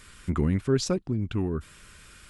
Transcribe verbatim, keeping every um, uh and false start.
going for a cycling tour.